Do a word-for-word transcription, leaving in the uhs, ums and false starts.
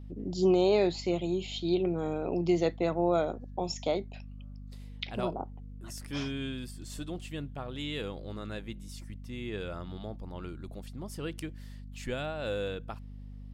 dîner, heu, séries, films, heu, ou des apéros, heu, en Skype. Alors, Voilà. ce que ce ce dont tu viens de parler, heu, on en avait discuté, heu, à un moment pendant le le confinement. C'est vrai que tu as, heu, par